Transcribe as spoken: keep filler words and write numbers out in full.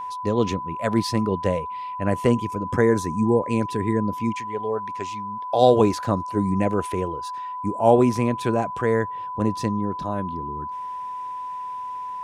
diligently every single day. And I thank you for the prayers that you will answer here in the future, dear Lord, because you always come through. You never fail us. You always answer that prayer when it's in your time, dear Lord.